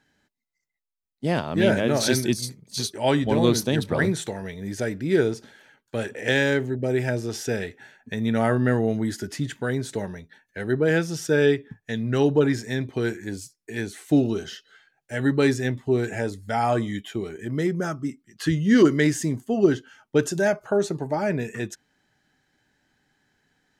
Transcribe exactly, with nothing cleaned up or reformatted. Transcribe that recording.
Yeah, I mean, yeah, no, it's just it's just all you one of those is things, brainstorming these ideas, but everybody has a say. And you know, I remember when we used to teach brainstorming, everybody has a say, and nobody's input is is foolish. Everybody's input has value to it. It may not be to you, it may seem foolish, but to that person providing it, it's